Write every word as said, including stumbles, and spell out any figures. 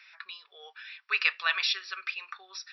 acne, or we get blemishes and pimples.